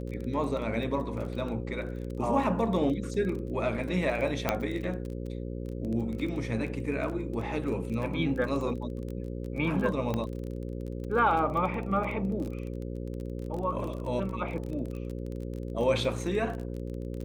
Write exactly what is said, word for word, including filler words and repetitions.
معظم أغانيه برضه في أفلامه وكده، وفي آه. واحد برضه ممثل وأغانيه أغاني شعبية وبتجيب مشاهدات كتير قوي وحلوة في ده مين ده نظر مين محمد ده رمضان. لا، ما بحب ما بحبوش. هو هو كشخصيا ما بحبوش. هو الشخصية